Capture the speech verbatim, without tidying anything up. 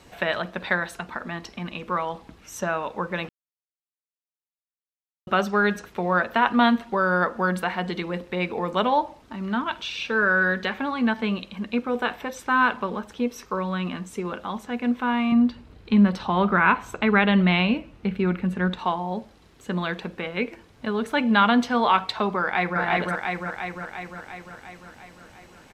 fit, like the Paris apartment in April. So we're gonna buzzwords for that month were words that had to do with big or little. I'm not sure, definitely nothing in April that fits that, but let's keep scrolling and see what else I can find. In the tall grass, I read in May, if you would consider tall similar to big. It looks like not until October I read, I read, I read, I read, I read, I read, I read, I read, I read.